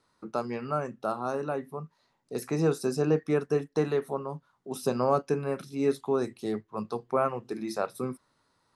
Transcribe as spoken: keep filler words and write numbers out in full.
También una ventaja del iPhone es que si a usted se le pierde el teléfono, usted no va a tener riesgo de que de pronto puedan utilizar su